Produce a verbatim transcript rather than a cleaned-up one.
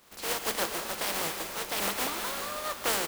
เชื่อกูเถอะกูเข้าใจมึงกูเข้าใจมากๆเลย